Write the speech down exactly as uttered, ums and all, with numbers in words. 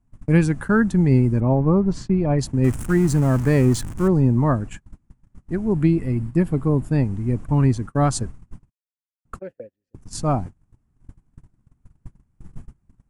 It has occurred to me that although the sea ice may freeze in our bays early in March, it will be a difficult thing to get ponies across it. Cliff edges at the side.